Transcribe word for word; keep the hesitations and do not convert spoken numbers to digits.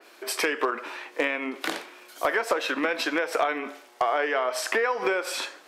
It's tapered, and I guess I should mention this. I'm I uh, scaled this